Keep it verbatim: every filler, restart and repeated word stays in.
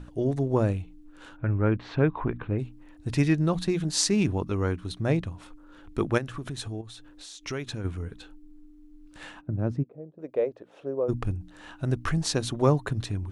all the way, and rode so quickly that he did not even see what the road was made of, but went with his horse straight over it. And as he came to the gate it flew open, and the princess welcomed him with